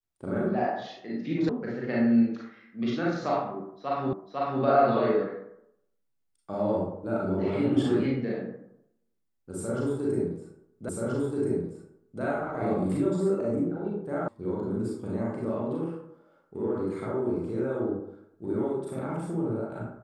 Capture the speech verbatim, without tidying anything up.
تمام. لا ش- في مسابقة بس كان مش نفس صاحبه صاحبه صاحبه بقى اتغير. اه لا، ما هو اكيد مش حلو كده. جدا. بس انا شفت تلت بس انا شفت تلت ده عجبني. اه في بقى مسلسل قديم قوي بتاع اللي هو كان بيلبس قناع كده اخضر ويقعد يتحول كده و... ويقعد، فا عارفه ولا لا؟